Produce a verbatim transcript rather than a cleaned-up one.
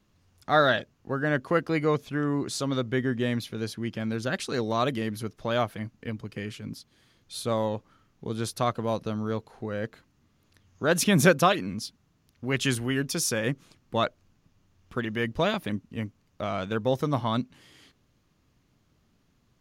All right, we're going to quickly go through some of the bigger games for this weekend. There's actually a lot of games with playoff im- implications, so we'll just talk about them real quick. Redskins at Titans, which is weird to say, but pretty big playoff. Im- im- uh, they're both in the hunt.